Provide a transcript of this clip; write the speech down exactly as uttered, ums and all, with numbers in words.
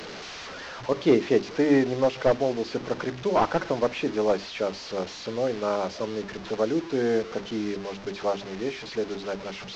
Окей, Федь, ты немножко обмолвился про крипту, а как там вообще дела сейчас с ценой на основные криптовалюты? Какие, может быть, важные вещи следует знать нашим